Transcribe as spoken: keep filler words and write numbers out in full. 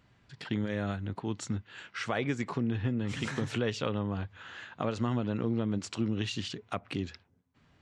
Da kriegen wir ja eine kurze Schweigesekunde hin, dann kriegt man vielleicht auch nochmal. Aber das machen wir dann irgendwann, wenn es drüben richtig abgeht.